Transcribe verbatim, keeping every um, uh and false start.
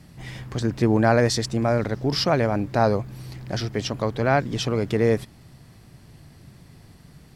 Pues el tribunal ha desestimado el recurso, ha levantado la suspensión cautelar y eso es lo que quiere decir